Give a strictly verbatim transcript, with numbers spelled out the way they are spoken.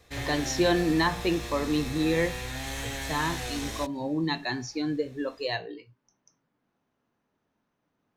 La canción Nothing for Me Here está en como una canción desbloqueable.